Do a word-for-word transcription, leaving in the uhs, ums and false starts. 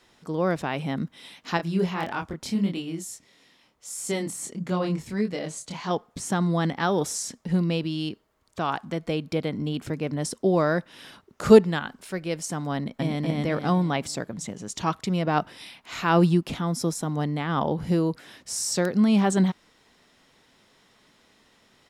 glorify him. Have you had opportunities since going through this to help someone else who maybe thought that they didn't need forgiveness or could not forgive someone in, in their own life circumstances? Talk to me about how you counsel someone now who certainly hasn't had